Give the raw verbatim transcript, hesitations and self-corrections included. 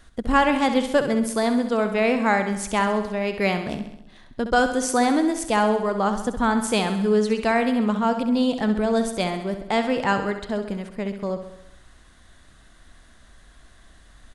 The powder-headed footman slammed the door very hard and scowled very grandly. But both the slam and the scowl were lost upon Sam, who was regarding a mahogany umbrella stand with every outward token of critical approval.